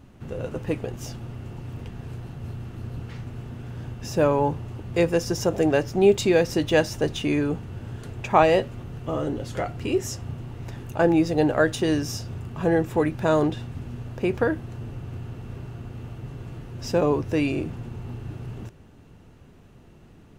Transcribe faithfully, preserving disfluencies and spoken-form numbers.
the, the pigments. So if this is something that's new to you, I suggest that you try it on a scrap piece. I'm using an Arches one hundred forty pound paper. So the